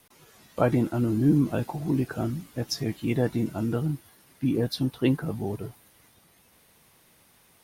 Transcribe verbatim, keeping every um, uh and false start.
Bei den anonymen Alkoholikern erzählt jeder den anderen, wie er zum Trinker wurde.